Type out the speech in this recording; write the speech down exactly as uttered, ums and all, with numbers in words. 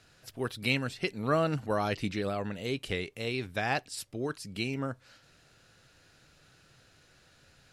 Sports Gamers Hit and Run, where I, T J Lauerman, a k a. That Sports Gamer,